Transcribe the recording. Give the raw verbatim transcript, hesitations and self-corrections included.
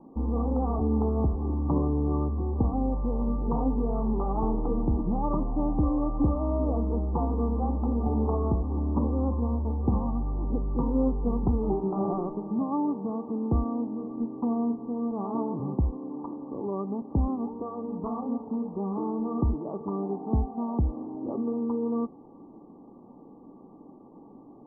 Я